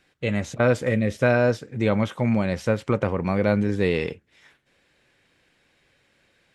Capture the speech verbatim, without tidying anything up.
En estas, en estas, digamos como en estas plataformas grandes de,